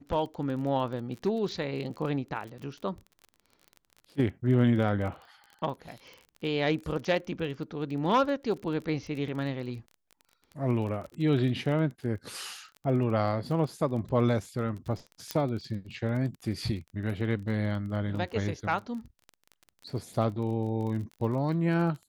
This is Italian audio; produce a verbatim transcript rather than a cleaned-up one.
un po' come muovermi. Tu sei ancora in Italia, giusto? Sì, vivo in Italia. Ok. E hai progetti per il futuro di muoverti oppure pensi di rimanere lì? Allora, io sinceramente, allora, sono stato un po' all'estero in passato e sinceramente sì, mi piacerebbe andare in un Dov'è che sei paese. stato? Sono stato in Polonia,